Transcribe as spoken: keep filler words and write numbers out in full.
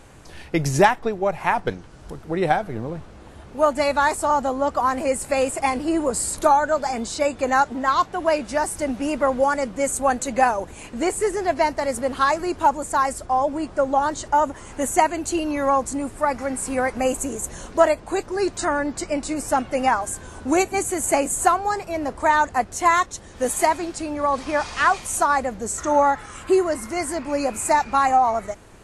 Exactly what happened? What, what do you have, Kimberly? Well, Dave, I saw the look on his face, and he was startled and shaken up, not the way Justin Bieber wanted this one to go. This is an event that has been highly publicized all week, the launch of the seventeen-year-old's new fragrance here at Macy's. But it quickly turned into something else. Witnesses say someone in the crowd attacked the seventeen-year-old here outside of the store. He was visibly upset by all of it.